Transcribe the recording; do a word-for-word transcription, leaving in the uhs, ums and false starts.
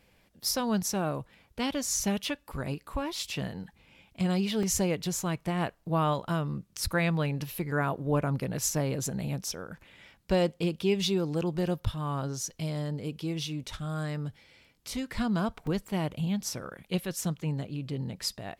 so-and-so? That is such a great question. And I usually say it just like that while I'm scrambling to figure out what I'm going to say as an answer. But it gives you a little bit of pause, and it gives you time to come up with that answer if it's something that you didn't expect.